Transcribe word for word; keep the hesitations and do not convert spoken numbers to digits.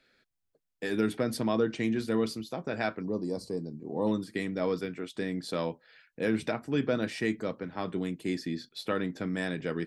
there's been some other changes. There was some stuff that happened really yesterday in the New Orleans game that was interesting. So there's definitely been a shakeup in how Dwayne Casey's starting to manage everything.